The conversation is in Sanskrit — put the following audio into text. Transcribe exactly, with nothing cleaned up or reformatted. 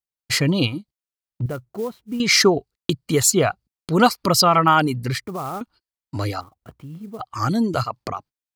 शने द कोस्बी शो इत्यस्य पुनःप्रसारणानि दृष्ट्वा मया अतीव आनन्दः प्राप्तः।